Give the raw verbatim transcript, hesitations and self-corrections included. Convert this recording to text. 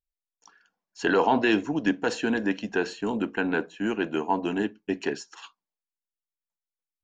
C'est le rendez-vous des passionnés d'équitation de pleine nature et de randonnée équestre.